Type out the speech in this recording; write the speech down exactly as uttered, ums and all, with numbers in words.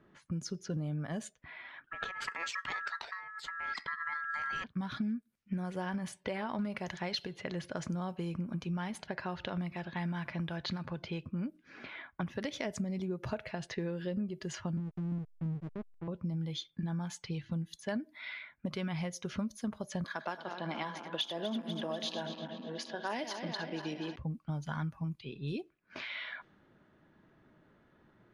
zuzunehmen ist. Machen. Norsan ist der Omega drei Spezialist aus Norwegen und die meistverkaufte Omega drei Marke in deutschen Apotheken. Und für dich als meine liebe Podcast-Hörerin gibt es von nämlich Namaste fünfzehn. Mit dem erhältst du fünfzehn Prozent Rabatt auf deine erste Bestellung in Deutschland und in Österreich unter w w w punkt norsan punkt d e.